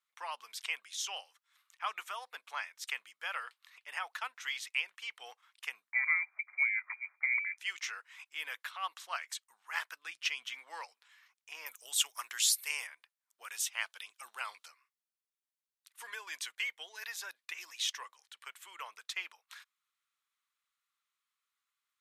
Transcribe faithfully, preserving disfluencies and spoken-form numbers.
problems can be solved, how development plans can be better, and how countries and people can future in a complex, rapidly changing world, and also understand what is happening around them. For millions of people, it is a daily struggle to put food on the table.